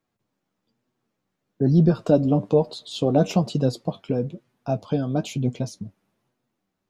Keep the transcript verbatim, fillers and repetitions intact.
Le Libertad l'emporte sur l'Atlántida Sport Club après un match de classement.